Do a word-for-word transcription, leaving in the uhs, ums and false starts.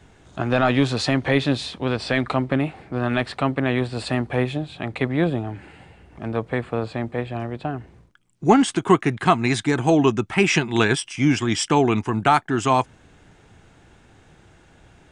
And then I'll use the same patients with the same company. Then the next company, I use the same patients and keep using them. And they'll pay for the same patient every time. Once the crooked companies get hold of the patient lists, usually stolen from doctors' offices,